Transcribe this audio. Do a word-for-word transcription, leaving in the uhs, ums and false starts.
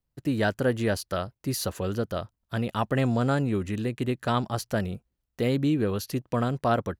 ती यात्रा जी आसता, ती सफल जाता आनी आपणें मनांत येवजिल्लें कितें काम आसता न्ही, तेंयबी वेवस्थीतपणान पार पडटा.